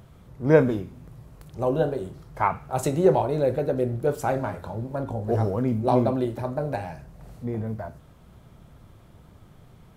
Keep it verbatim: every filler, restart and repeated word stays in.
เลื่อนไปอีกเราเลื่อนไปอีกครับสิ่งที่จะบอกนี่เลยก็จะเป็นเว็บไซต์ใหม่ของมั่นคงนะครับเราดำริทำตั้งแต่นี่ตั้งแต่